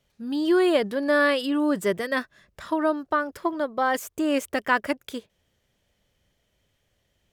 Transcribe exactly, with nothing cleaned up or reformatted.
ꯃꯤꯑꯣꯏ ꯑꯗꯨꯅ ꯏꯔꯨꯖꯗꯅ ꯊꯧꯔꯝ ꯄꯥꯡꯊꯣꯛꯅꯕ ꯁ꯭ꯇꯦꯖꯗ ꯀꯥꯈꯠꯈꯤ꯫